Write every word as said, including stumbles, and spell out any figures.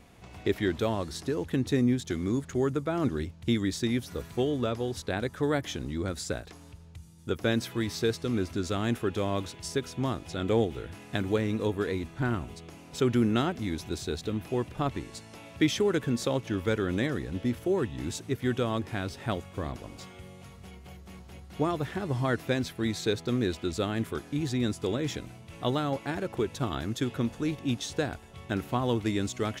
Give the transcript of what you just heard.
If your dog still continues to move toward the boundary, he receives the full level static correction you have set. The fence-free system is designed for dogs six months and older and weighing over eight pounds, so do not use the system for puppies. Be sure to consult your veterinarian before use if your dog has health problems. While the Havahart fence-free system is designed for easy installation, allow adequate time to complete each step and follow the instructions.